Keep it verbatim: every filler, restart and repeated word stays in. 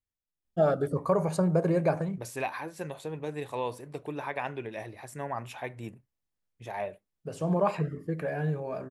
آه بيفكروا في حسام البدري يرجع تاني. بس لا، حاسس ان حسام البدري خلاص ادى كل حاجه عنده للاهلي، حاسس ان هو ما عندوش حاجه جديده. مش عارف. بس هو مرحب بالفكره يعني، هو